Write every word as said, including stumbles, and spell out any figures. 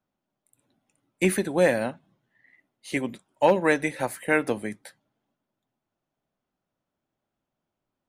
If it were, he would already have heard of it.